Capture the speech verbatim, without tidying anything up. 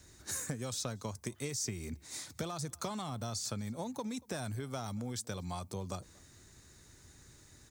jossain kohti esiin. Pelasit Kanadassa, niin onko mitään hyvää muistelmaa tuolta